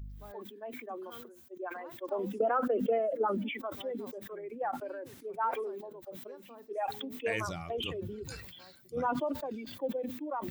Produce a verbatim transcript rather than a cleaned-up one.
pochi mesi dal nostro insediamento, considerate che l'anticipazione di tesoreria, per spiegarlo in modo comprensibile a tutti, è esatto. una specie di una sorta di scopertura